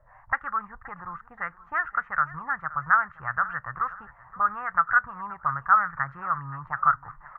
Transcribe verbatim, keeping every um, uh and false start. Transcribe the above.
Takie wąziutkie dróżki, że ciężko się rozminąć, a poznałem ci ja dobrze te dróżki, bo niejednokrotnie nimi pomykałem w nadziei ominięcia korków.